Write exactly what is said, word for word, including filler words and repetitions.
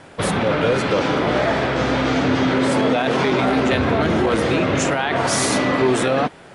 Motors dot com. So that, ladies and gentlemen, was the Trax Cruiser.